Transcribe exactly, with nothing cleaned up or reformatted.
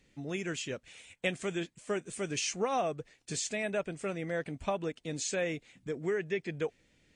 leadership. And for the for for the shrub to stand up in front of the American public and say that we're addicted to